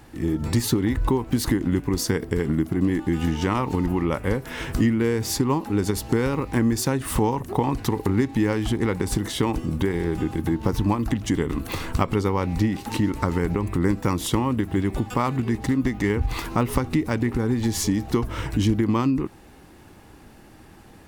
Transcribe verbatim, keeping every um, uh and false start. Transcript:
d'historique, puisque le procès est le premier du genre au niveau de la haie. Il est, selon les experts, un message fort contre les pillages et la destruction des, des, des patrimoines culturels. Après avoir dit qu'il avait donc l'intention de plaider coupable des crimes de guerre, Al-Faki a déclaré, je cite, « Je demande